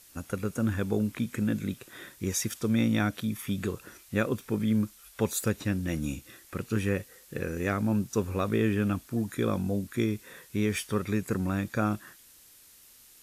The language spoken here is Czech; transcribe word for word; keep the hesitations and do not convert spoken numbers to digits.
na tenhle ten hebounký knedlík, jestli v tom je nějaký fígl. Já odpovím, v podstatě není, protože já mám to v hlavě, že na půl kila mouky je čtvrt litr mléka,